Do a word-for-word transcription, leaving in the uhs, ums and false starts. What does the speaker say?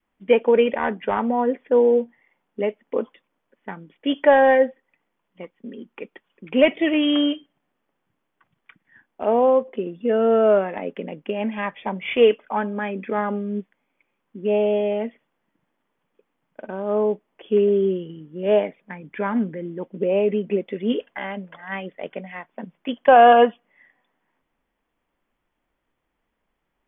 decorate our drum also. Let's put some stickers. Let's make it glittery. Okay, here I can again have some shapes on my drums. Yes. Okay, yes, my drum will look very glittery and nice. I can have some stickers.